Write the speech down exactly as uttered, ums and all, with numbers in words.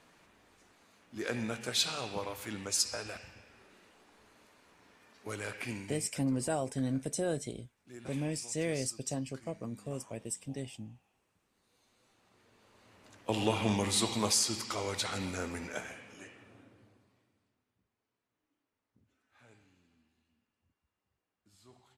لأن نتشاور في المسألة ولكن This can result in infertility, the most serious potential problem caused by this condition. اللهم ارزقنا الصدق واجعلنا من أهله. هل ذقت